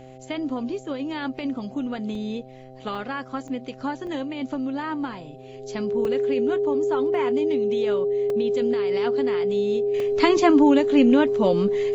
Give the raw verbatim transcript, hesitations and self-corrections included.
เส้นผมที่สวยงามเป็นของคุณวันนี้ฟลอร่าคอสเมติกขอเสนอเมนฟอร์มูล่าใหม่แชมพูและครีมนวดผมสองแบบในหนึ่งเดียวมีจำหน่ายแล้วขณะนี้ทั้งแชมพูและครีมนวดผม